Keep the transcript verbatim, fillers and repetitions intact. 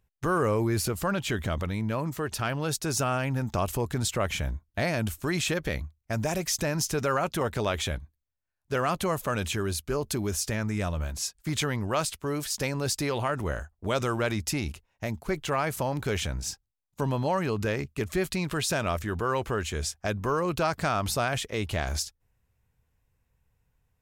Burrow is a furniture company known for timeless design and thoughtful construction, and free shipping, and that extends to their outdoor collection. Their outdoor furniture is built to withstand the elements, featuring rust-proof stainless steel hardware, weather-ready teak, and quick-dry foam cushions. For Memorial Day, get fifteen percent off your Burrow purchase at burrow dot com slash acast.